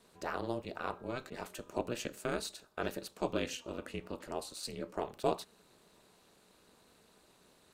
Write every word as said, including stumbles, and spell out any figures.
download your artwork, you have to publish it first, and if it's published, other people can also see your prompt. But